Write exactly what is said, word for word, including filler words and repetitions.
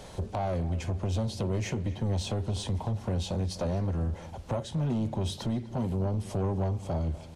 Pi, which represents the ratio between a circle's circumference and its diameter, approximately equals three point one four one five.